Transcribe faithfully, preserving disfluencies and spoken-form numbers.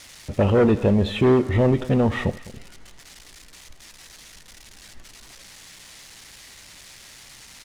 La parole est à Monsieur Jean-Luc Mélenchon.